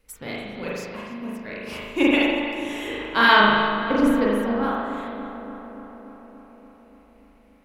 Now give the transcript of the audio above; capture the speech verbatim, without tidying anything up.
basement, which I think was great. um, it just fits so well.